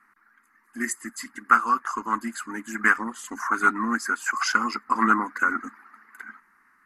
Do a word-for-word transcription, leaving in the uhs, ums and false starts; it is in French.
L'esthétique baroque revendique son exubérance, son foisonnement et sa surcharge ornementale.